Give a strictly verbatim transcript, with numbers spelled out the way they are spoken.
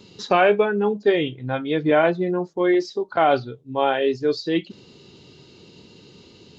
saiba, não tem. Na minha viagem não foi esse o caso, mas eu sei que